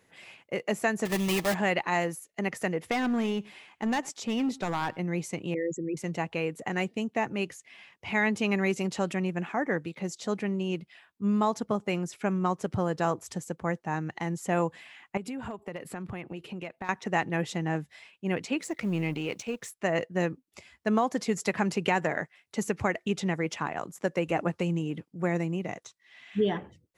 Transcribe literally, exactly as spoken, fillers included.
a a sense of a neighborhood as an extended family, and that's changed a lot in recent years, in recent decades, and I think that makes parenting and raising children even harder because children need multiple things from multiple adults to support them, and so I do hope that at some point we can get back to that notion of, you know, it takes a community, it takes the the the multitudes to come together to support each and every child so that they get what they need where they need it. Yeah.